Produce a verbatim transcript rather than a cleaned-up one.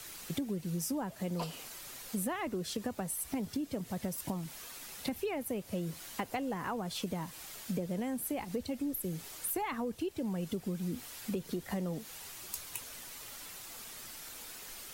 Maiduguri zuwa Kano. Za a doshi gabas kan titin Fataskum. Tafiyar zai kai akalla awa shida. Daga nan sai a bi ta dutse sai a hau titin Maiduguri da ke Kano.